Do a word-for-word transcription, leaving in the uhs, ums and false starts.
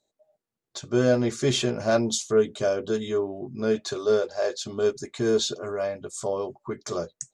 To be an efficient hands-free coder, you'll need to learn how to move the cursor around a file quickly.